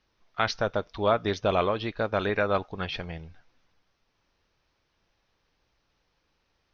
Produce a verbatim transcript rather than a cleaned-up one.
Ha estat actuar des de la lògica de l'era del coneixement.